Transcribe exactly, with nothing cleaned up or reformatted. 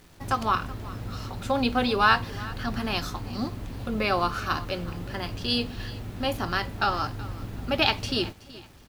จังหวะของช่วงนี้พอดีว่าทางแผนกของคุณเบลอะค่ะเป็นแผนกที่ไม่สามารถเอ่อไม่ได้แอคทีฟ